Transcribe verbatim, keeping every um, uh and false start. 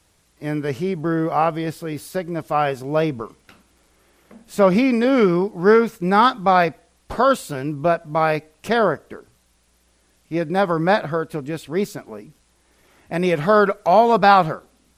in the Hebrew obviously signifies labor. So he knew Ruth not by person, but by character. He had never met her till just recently, and he had heard all about her.